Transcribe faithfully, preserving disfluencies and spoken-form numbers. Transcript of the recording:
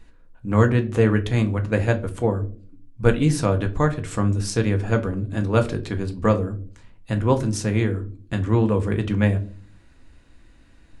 Nor did they retain what they had before. But Esau departed from the city of Hebron, and left it to his brother, and dwelt in Seir, and ruled over Idumea.